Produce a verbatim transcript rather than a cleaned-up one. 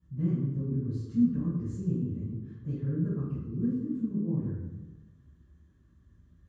Then, though it was too dark to see anything, they heard the bucket lifted from the water.